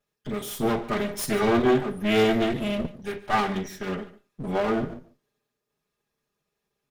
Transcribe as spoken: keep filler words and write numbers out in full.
La sua apparizione avviene in "The Punisher: Vol.